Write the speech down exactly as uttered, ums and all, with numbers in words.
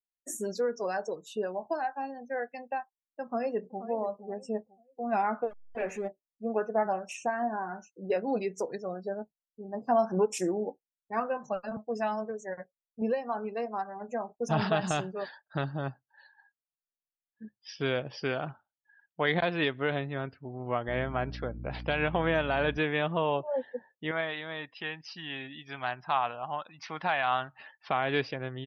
死就是走来走去。我后来发现就是跟大跟朋友一起徒步，比如去公园或者是英国这边的山啊野路里走一走，觉得你能看到很多植物，然后跟朋友互相就是你累吗你累吗，然后这种互相关心就是是啊，我一开始也不是很喜欢徒步吧，感觉蛮蠢的，但是后面来了这边后，因为因为天气一直蛮差的，然后一出太阳反而就显得迷